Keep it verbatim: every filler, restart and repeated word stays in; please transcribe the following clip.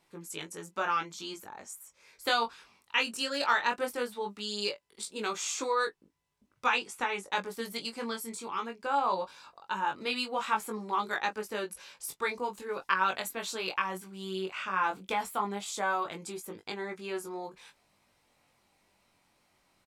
circumstances, but on Jesus. So ideally, our episodes will be, you know, short, bite-sized episodes that you can listen to on the go. Uh, maybe we'll have some longer episodes sprinkled throughout, especially as we have guests on the show and do some interviews, and we'll